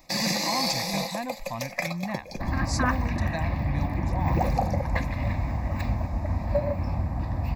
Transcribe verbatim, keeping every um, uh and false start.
It was an object that had upon it a net, similar to that of milk cloth.